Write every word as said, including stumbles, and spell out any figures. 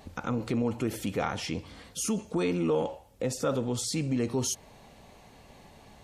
anche molto efficaci. Su quello è stato possibile costruire